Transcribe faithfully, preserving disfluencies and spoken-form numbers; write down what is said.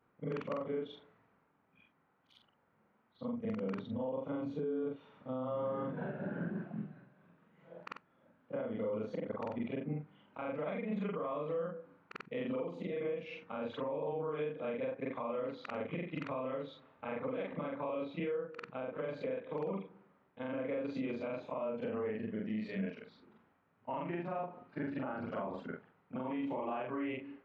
And if I did something that is not offensive, uh, there we go, let's take the coffee kitten. I drag it into the browser, it loads the image, I scroll over it, I get the colors, I click the colors, I collect my colors here, I press get code, and I get a C S S file generated with these images. On GitHub, fifty lines of JavaScript. No need for a library,